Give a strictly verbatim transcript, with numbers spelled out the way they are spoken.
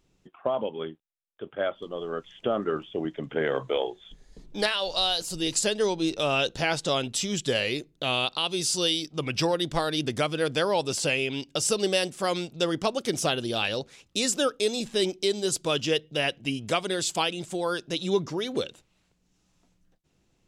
probably to pass another extender so we can pay our bills. Now, uh, so the extender will be uh, passed on Tuesday. Uh, obviously, the majority party, the governor, they're all the same. Assemblyman from the Republican side of the aisle, is there anything in this budget that the governor's fighting for that you agree with?